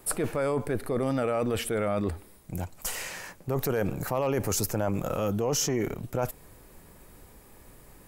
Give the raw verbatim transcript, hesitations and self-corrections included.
Pa je opet korona radila što je radila. Da. Doktore, hvala lijepo što ste nam došli.